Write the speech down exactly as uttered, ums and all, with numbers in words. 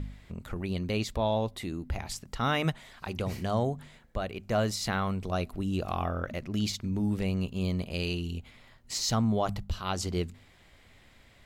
Korean baseball to pass the time. I don't know, but it does sound like we are at least moving in a somewhat positive